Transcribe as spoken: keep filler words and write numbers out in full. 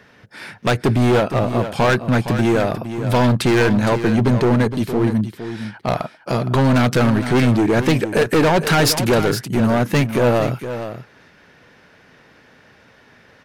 like to be a, a, a part, like to be a volunteer and help, and you've been doing it before even uh, uh, going out there on recruiting duty. I think it, it all ties together. You know, I think uh,